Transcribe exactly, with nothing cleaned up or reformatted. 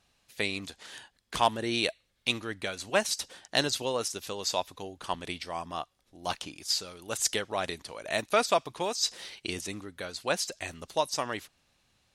famed comedy Ingrid Goes West, and as well as the philosophical comedy drama Lucky. So let's get right into it. And first up, of course, is Ingrid Goes West, and the plot summary